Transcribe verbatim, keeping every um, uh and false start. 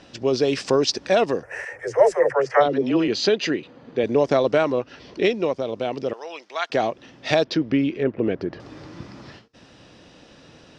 was a first ever. It's also the first time in nearly a century that North Alabama, in North Alabama, that a rolling blackout had to be implemented.